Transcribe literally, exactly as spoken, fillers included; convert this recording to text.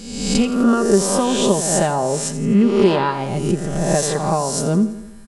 Take them up as social cells, nuclei, I think the professor calls them.